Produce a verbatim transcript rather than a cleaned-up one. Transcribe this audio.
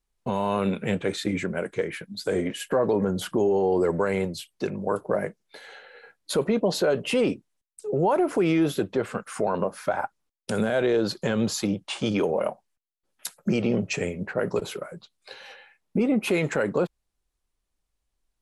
on anti-seizure medications. They struggled in school, their brains didn't work right. So people said, gee, what if we used a different form of fat? And that is M C T oil, medium chain triglycerides. Medium chain triglycerides